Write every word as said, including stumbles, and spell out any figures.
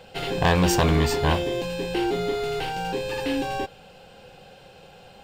يعني مثلا مثال